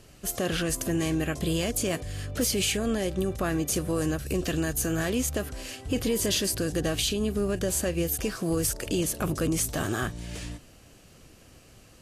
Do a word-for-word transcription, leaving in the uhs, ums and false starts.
Торжественное мероприятие, посвященное Дню памяти воинов-интернационалистов и тридцать шестой годовщине вывода советских войск из Афганистана.